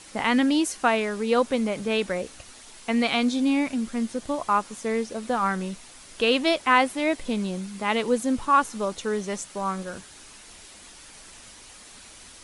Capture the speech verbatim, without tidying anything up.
The enemy's fire reopened at daybreak, and the engineer and principal officers of the army gave it as their opinion that it was impossible to resist longer.